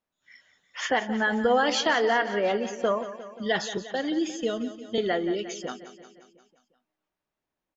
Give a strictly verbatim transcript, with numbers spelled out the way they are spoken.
Fernando Ayala realizó la supervisión de la dirección.